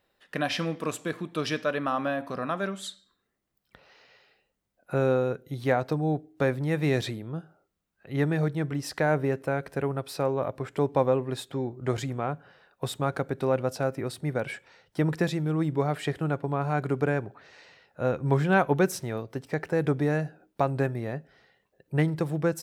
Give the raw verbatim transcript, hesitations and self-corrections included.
k našemu prospěchu to, že tady máme koronavirus? Já tomu pevně věřím. Je mi hodně blízká věta, kterou napsal apoštol Pavel v listu do Říma, osmá kapitola, dvacátý osmý verš. Těm, kteří milují Boha, všechno napomáhá k dobrému. Možná obecně, jo, teďka k té době pandemie, není to vůbec